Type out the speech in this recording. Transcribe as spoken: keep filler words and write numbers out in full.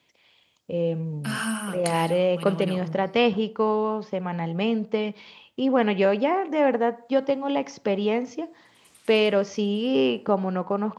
em, Ah, crear claro. eh, Bueno, contenido bueno. estratégico semanalmente. Y bueno, yo ya de verdad, yo tengo la experiencia, pero sí, como no conozco